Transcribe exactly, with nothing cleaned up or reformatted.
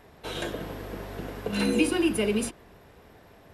Visualizza le missioni.